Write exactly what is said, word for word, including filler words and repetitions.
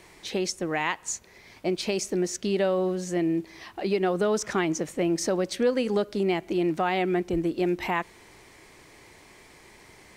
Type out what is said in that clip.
chase the rats and chase the mosquitoes and, you know, those kinds of things. So it's really looking at the environment and the impact.